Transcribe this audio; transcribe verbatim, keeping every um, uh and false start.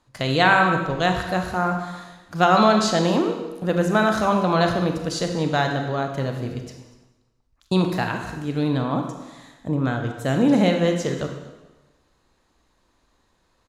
קיים ופורח ככה כבר המון שנים, ובזמן האחרון גם הולך ומתפשט מבעד לבועה התל אביבית. אם כך, גילוי נאות, אני מעריצה נלהבת של דוקטור